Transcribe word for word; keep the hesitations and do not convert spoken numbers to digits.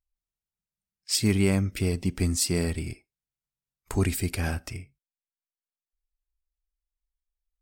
si riempie di pensieri purificati.